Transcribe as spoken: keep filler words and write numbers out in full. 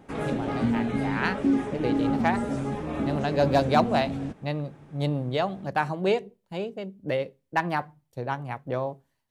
nhưng mà hàng giả cái địa chỉ nó khác, nhưng mà nó gần gần giống vậy nên nhìn giống người ta không biết, thấy cái để đăng nhập thì đăng nhập vô